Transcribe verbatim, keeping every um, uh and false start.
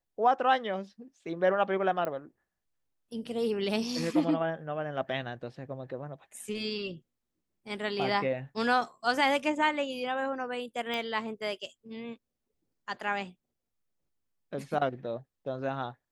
cuatro años sin ver una película de Marvel. Increíble. Es como no valen, no valen la pena, entonces como que bueno. Sí, en realidad. Uno, o sea, de que sale y de una vez uno ve en internet la gente de que, mmm, a través. Exacto, entonces, ajá.